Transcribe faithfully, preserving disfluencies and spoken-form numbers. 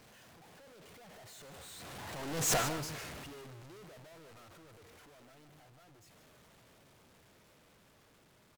Connecter à ta source, à ton essence, puis être bien d'abord et avant tout avec toi-même avant de